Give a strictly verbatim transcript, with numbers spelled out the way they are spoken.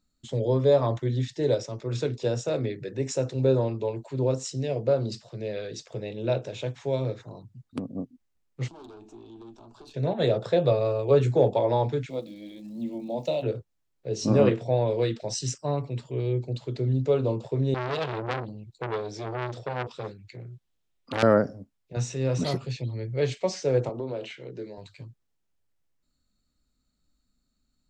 Son revers un peu lifté, là, c'est un peu le seul qui a ça, mais bah, dès que ça tombait dans, le- dans le coup droit de Sinner, bam, il se prenait, euh, il se prenait une latte à chaque fois. Enfin, Mm, mm. franchement, il a été, il a été impressionnant. Et après, bah, ouais, du coup, en parlant un peu, tu vois, de niveau mental, bah, Mm, Sinner, il mm. prend, euh, ouais, il prend six un contre, contre Tommy Paul dans le premier. hier, et là, il prend euh, zéro trois après. Donc, euh, Ouais, ouais. assez, Mais assez c'est- impressionnant. Mais ouais, je pense que ça va être un beau match euh, demain, en tout cas.